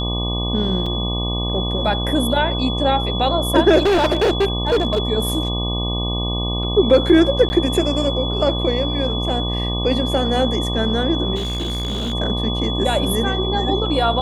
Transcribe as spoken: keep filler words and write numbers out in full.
Hmm. Popo. Bak kızlar itiraf et. Bana sen itiraf et. Sen de bakıyorsun. Bakıyordum da kriter olarak o kadar koyamıyorum. Sen bacım sen nerede? İskandinavya'da mı yaşıyorsun? Sen Türkiye'desin. Ya İskandinav olur ya.